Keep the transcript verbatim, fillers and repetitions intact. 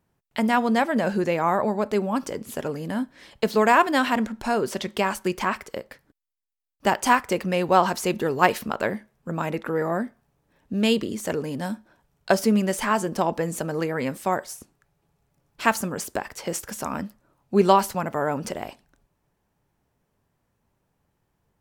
"And now we'll never know who they are or what they wanted," said Alina, "if Lord Avenel hadn't proposed such a ghastly tactic." "That tactic may well have saved your life, Mother," reminded Grior. "Maybe," said Alina, "assuming this hasn't all been some Illyrian farce." "Have some respect," hissed Kassan. "We lost one of our own today."